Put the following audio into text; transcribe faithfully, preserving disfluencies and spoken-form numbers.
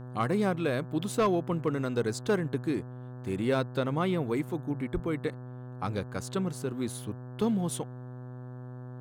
அடையார்ல புதுசா ஓபன் பண்ணுன அந்த ரெஸ்டாரண்ட்டுக்கு தெரியாத்தனமா என் வைஃப கூட்டிட்டு போயிட்டேன். அங்க கஸ்டமர் சர்வீஸ் சுத்த மோசம்.